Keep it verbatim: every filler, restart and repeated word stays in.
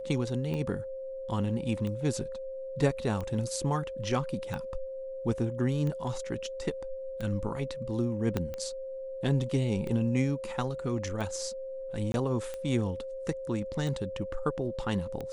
He was a neighbor on an evening visit, decked out in a smart jockey cap with a green ostrich tip and bright blue ribbons, and gay in a new calico dress, a yellow field thickly planted to purple pineapples.